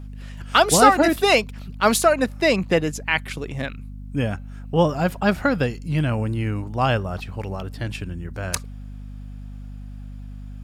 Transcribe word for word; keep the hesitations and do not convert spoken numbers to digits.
I'm well, starting heard... to think. I'm starting to think that it's actually him. Yeah. Well, I've I've heard that, you know, when you lie a lot, you hold a lot of tension in your back.